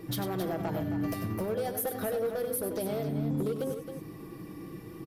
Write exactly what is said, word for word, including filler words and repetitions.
अच्छा माना जाता है। घोड़े अक्सर खड़े होकर ही सोते हैं, लेकिन